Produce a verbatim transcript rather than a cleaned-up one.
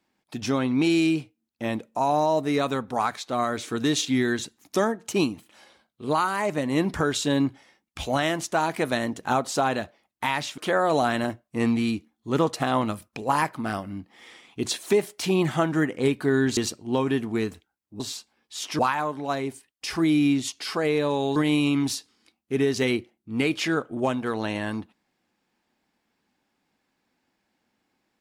to join me and all the other Brock Stars for this year's thirteenth live and in-person Plan Stock event outside of Asheville, Carolina, in the little town of Black Mountain. It's fifteen hundred acres, is loaded with wildlife, trees, trails, streams. It is a nature wonderland.